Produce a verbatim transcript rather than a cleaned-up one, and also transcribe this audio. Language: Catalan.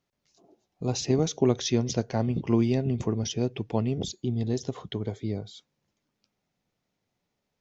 Les seves col·leccions de camp incloïen informació de topònims i milers de fotografies.